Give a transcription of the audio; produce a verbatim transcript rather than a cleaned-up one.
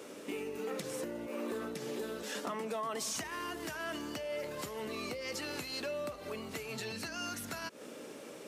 I'm gonna shine on the edge of it all when danger looks